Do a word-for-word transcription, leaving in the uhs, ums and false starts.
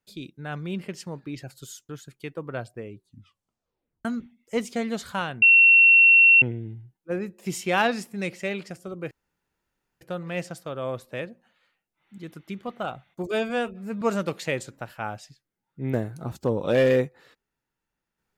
να μην χρησιμοποιείς αυτούς τους πλούσιους και τον Μπραζδέικης. Αν έτσι κι αλλιώς χάνει. Mm. Δηλαδή θυσιάζεις την εξέλιξη αυτών των παιχτών μέσα στο ρόστερ για το τίποτα. Που βέβαια δεν μπορείς να το ξέρεις ότι θα χάσεις. Ναι, αυτό. Ε,